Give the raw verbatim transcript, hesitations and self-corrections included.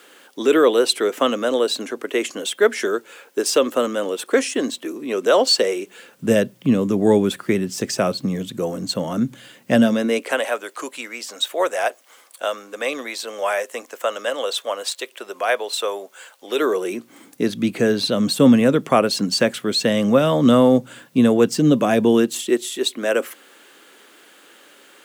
literalist or a fundamentalist interpretation of Scripture that some fundamentalist Christians do. You know, they'll say that, you know, the world was created six thousand years ago and so on. And, um, and they kind of have their kooky reasons for that. Um, the main reason why I think the fundamentalists want to stick to the Bible so literally is because um, so many other Protestant sects were saying, well, no, you know, what's in the Bible, it's it's just metaphor.